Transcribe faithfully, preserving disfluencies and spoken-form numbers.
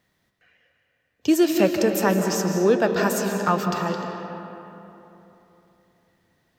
Diese Effekte zeigen sich sowohl bei passiven Aufenthalten